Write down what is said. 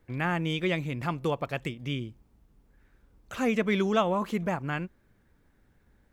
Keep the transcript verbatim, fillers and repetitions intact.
หน้านี้ก็ยังเห็นทำตัวปกติดีใครจะไปรู้เราว่าเขาคิดแบบนั้น